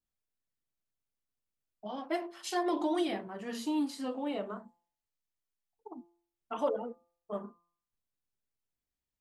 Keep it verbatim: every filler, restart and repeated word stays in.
哦，哎，是他们公演吗？就是新一期的公演吗？然后，然后，嗯，